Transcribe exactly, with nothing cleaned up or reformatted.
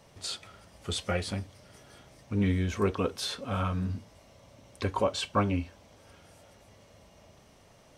for spacing. When you use riglets, um, they're quite springy.